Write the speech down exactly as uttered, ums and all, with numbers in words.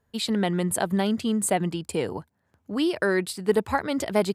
Amendments of nineteen seventy-two. We urged the Department of Education